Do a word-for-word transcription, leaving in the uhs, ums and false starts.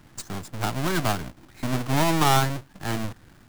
so let's not worry about it. He would go online and